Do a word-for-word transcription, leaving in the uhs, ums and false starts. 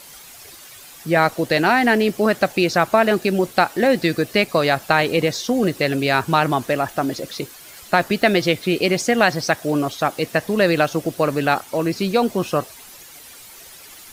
Ja kuten aina, niin puhetta piisaa paljonkin, mutta löytyykö tekoja tai edes suunnitelmia maailman pelastamiseksi? Tai pitämiseksi edes sellaisessa kunnossa, että tulevilla sukupolvilla olisi jonkun sortin